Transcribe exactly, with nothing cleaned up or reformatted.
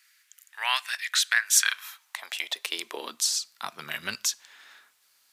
rather expensive computer keyboards at the moment.